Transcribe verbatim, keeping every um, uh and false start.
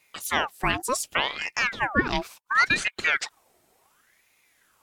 So Frances Faye and her wife had a kid.